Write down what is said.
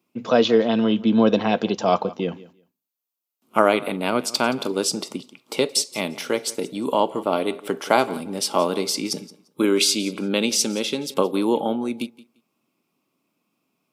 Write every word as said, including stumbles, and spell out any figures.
Pleasure, and we'd be more than happy to talk with you. All right, and now it's time to listen to the tips and tricks that you all provided for traveling this holiday season. We received many submissions, but we will only be